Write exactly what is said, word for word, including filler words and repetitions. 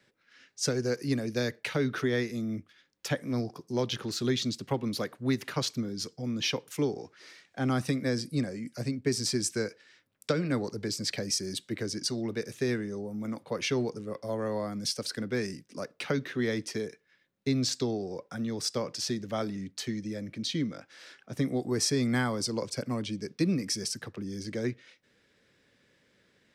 so that, you know, they're co-creating technological solutions to problems like with customers on the shop floor. And I think there's, you know, I think businesses that don't know what the business case is because it's all a bit ethereal and we're not quite sure what the R O I on this stuff's going to be, like co-create it in store and you'll start to see the value to the end consumer. I think what we're seeing now is a lot of technology that didn't exist a couple of years ago